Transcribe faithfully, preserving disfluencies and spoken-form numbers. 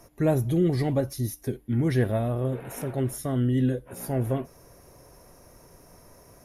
Place Don Jean-Baptiste Maugérard, cinquante-cinq mille cent vingt